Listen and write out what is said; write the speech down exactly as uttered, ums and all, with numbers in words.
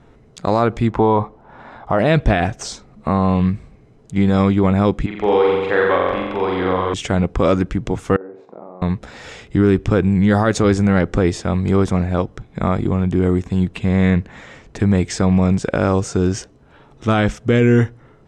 A lot of people are empaths. Um, you know, you want to help people, you care about people, you're always trying to put other people first. Um, you really put in, your heart's always in the right place. Um, you always want to help. Uh, you want to do everything you can to make someone else's life better.